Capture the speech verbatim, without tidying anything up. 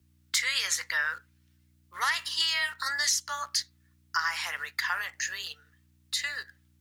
Two years ago, right here on the spot, I had a recurrent dream, too.